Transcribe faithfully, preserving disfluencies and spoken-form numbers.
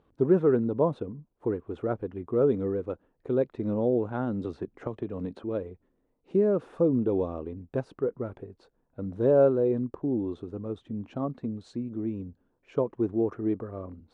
The river in the bottom, for it was rapidly growing a river, collecting on all hands as it trotted on its way, here foamed a while in desperate rapids, and there lay in pools of the most enchanting sea green, shot with watery browns.